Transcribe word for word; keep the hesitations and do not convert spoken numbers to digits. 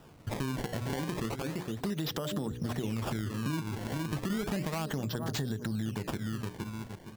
Det er det spørgsmål, vi skal undersøge. Hvis du lytter på radioen, så kan jeg fortælle, at du lytter til lytter.